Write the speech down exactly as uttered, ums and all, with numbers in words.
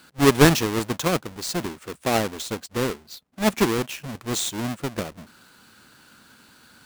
The adventure was the talk of the city for five or six days, after which it was soon forgotten.